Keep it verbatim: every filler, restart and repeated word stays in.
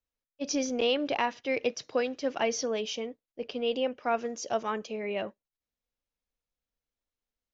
It is named after its point of isolation, the Canadian province of Ontario.